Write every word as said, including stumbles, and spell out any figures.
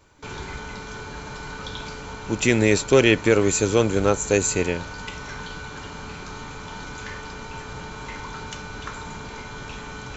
утиные истории первый сезон двенадцатая серия